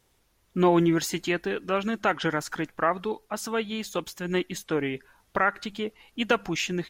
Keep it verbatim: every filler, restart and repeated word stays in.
Но университеты должны также раскрыть правду о своей собственной истории, практике и допущенных